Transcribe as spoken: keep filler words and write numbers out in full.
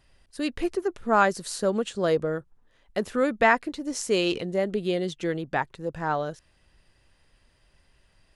So he picked up the prize of so much labor and threw it back into the sea, and then began his journey back to the palace.